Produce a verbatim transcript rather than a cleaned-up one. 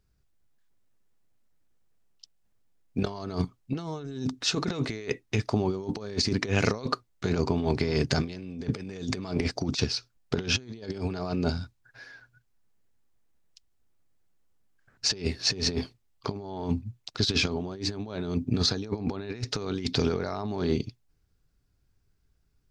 No, no. No, el- yo creo que es como que vos podés decir que es rock, pero como que también depende del tema que escuches. Pero yo diría que es una banda. Sí, sí, sí. Como, qué sé yo, como dicen, bueno, nos salió a componer esto, listo, lo grabamos y